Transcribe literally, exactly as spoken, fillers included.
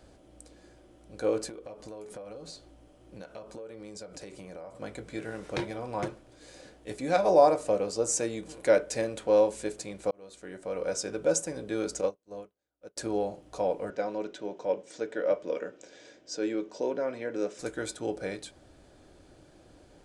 Go to upload photos. Now, uploading means I'm taking it off my computer and putting it online. If you have a lot of photos, let's say you've got ten, twelve, fifteen photos for your photo essay, the best thing to do is to upload a tool called, or download a tool called Flickr Uploader. So you would go down here to the Flickr's tool page.